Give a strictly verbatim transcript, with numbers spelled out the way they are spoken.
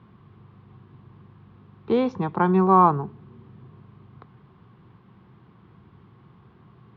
песня про милану